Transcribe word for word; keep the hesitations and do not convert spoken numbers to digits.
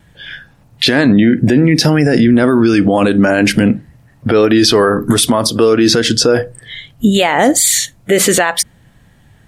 Jen, you didn't you tell me that you never really wanted management abilities or responsibilities, I should say? Yes, this is absolutely